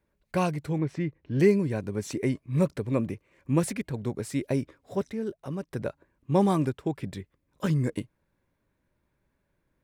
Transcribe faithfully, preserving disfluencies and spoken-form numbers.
ꯀꯥꯒꯤ ꯊꯣꯡ ꯑꯁꯤ ꯂꯦꯡꯉꯨ ꯌꯥꯗꯕꯁꯤ ꯑꯩ ꯉꯛꯇꯕ ꯉꯝꯗꯦ! ꯃꯁꯤꯒꯤ ꯊꯧꯗꯣꯛ ꯑꯁꯤ ꯑꯩ ꯍꯣꯇꯦꯜ ꯑꯃꯠꯇꯗ ꯃꯃꯥꯡꯗ ꯊꯣꯛꯈꯤꯗ꯭ꯔꯤ꯫ ꯑꯩ ꯉꯛꯏ!